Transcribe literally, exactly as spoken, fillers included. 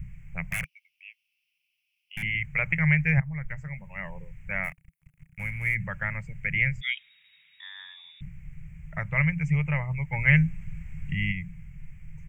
esa parte también. Y prácticamente dejamos la casa como nueva, bro. O sea, muy, muy bacano esa experiencia. Actualmente sigo trabajando con él y